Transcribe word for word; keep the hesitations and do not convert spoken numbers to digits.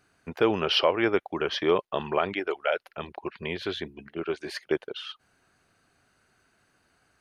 Presenta una sòbria decoració en blanc i daurat amb cornises i motllures discretes.